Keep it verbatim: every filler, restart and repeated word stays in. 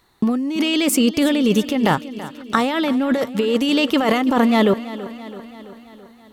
മുൻനിരയിലെ സീറ്റുകളിൽ ഇരിക്കണ്ട. അയാൾ എന്നോട് വേദിയിലേക്ക് വരാൻ പറഞ്ഞാലോ?